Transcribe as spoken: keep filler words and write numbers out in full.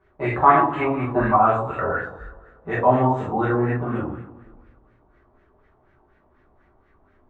A planet came within miles of the Earth. It almost obliterated the moon.